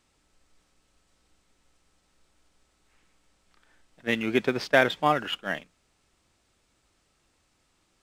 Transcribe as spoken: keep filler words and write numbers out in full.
And then you get to the status monitor screen.